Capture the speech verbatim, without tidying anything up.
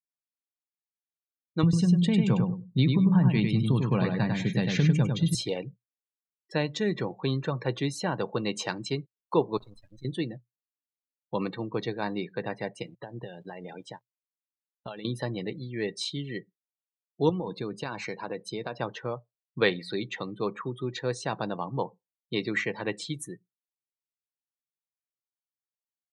那么像这种离婚判决已经做出来，但是在生效之前，在这种婚姻状态之下的婚内强奸，构不构成强奸罪呢？我们通过这个案例和大家简单的来聊一下。二零一三年的一月七日，王某就驾驶他的捷达轿车尾随乘坐出租车下班的王某，也就是他的妻子。